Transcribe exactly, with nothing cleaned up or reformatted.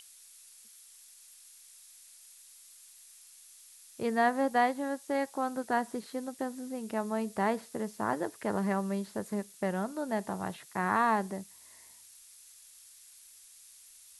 E na verdade você, quando tá assistindo, pensa assim, que a mãe tá estressada, porque ela realmente tá se recuperando, né? Tá machucada.